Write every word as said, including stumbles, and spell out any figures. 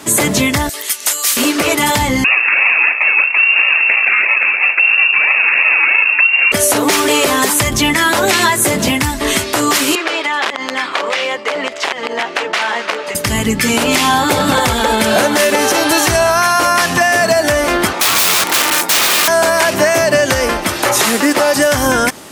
सजना तू ही मेरा सोने सजना सजना तू ही मेरा अल्लाह होया दिल चला इबादत कर दे मेरी जिंदगी तेरे लिए तेरे लिए छड़ता जहां